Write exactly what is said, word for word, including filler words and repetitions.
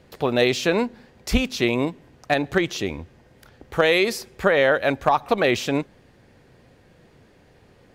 explanation, teaching, and preaching. Praise, prayer, and proclamation